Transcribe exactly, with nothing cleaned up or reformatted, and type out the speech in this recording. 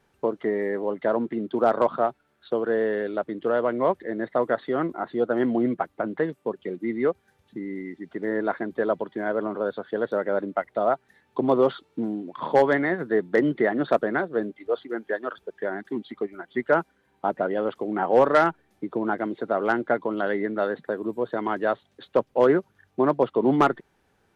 porque volcaron pintura roja sobre la pintura de Van Gogh. En esta ocasión ha sido también muy impactante, porque el vídeo, si, si tiene la gente la oportunidad de verlo en redes sociales, se va a quedar impactada, como dos mmm, jóvenes de veinte años apenas, veintidós y veinte años respectivamente, un chico y una chica, ataviados con una gorra y con una camiseta blanca con la leyenda de este grupo, se llama Just Stop Oil, bueno, pues con un martillo